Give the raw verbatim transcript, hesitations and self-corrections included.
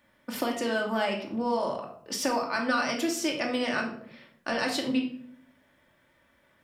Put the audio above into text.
reflective of like, well, so I'm not interested. I mean, I'm, I shouldn't be